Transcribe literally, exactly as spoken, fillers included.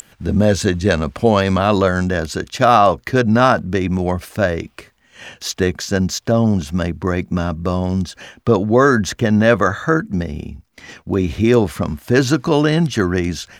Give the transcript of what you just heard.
The message in a poem I learned as a child could not be more fake. Sticks and stones may break my bones, but words can never hurt me. We heal from physical injuries